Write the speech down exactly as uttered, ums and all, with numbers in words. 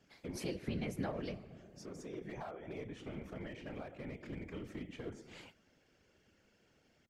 Selfie is noble. So see if you have any additional information like any clinical features